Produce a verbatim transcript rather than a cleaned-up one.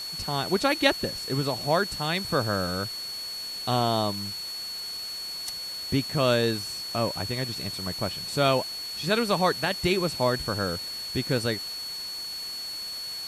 time, which I get this. It was a hard time for her um, because, oh, I think I just answered my question. So she said it was a hard, that date was hard for her because, like,